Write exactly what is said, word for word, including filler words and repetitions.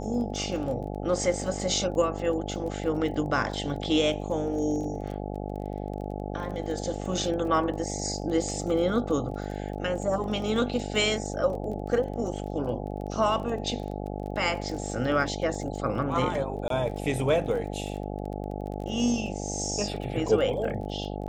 último, não sei se você chegou a ver o último filme do Batman, que é com o... Ai meu Deus, tô fugindo o nome desses, desses meninos tudo. Mas é o menino que fez o, o Crepúsculo, Robert Pattinson, eu acho que é assim que fala o nome ah, dele. É, é, que fez o Edward. Isso, que fez o Edward.